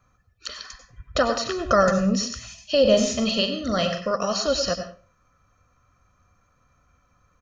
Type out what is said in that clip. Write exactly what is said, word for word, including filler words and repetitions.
Dalton Gardens, Hayden, and Hayden Lake were also set